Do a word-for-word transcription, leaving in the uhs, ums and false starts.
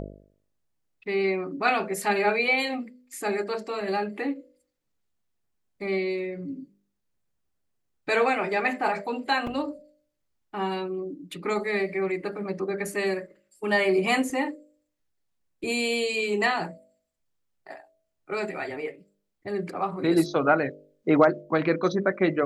Que, bueno, que salga bien, salga todo esto adelante. Eh, pero bueno, ya me estarás contando. Am, yo creo que, que ahorita pues me toca que hacer una diligencia y nada, espero que te vaya bien en el trabajo y Sí, eso. listo, dale. Igual, cualquier cosita que yo